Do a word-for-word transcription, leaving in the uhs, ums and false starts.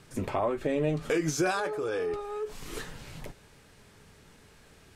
And poly painting? Exactly.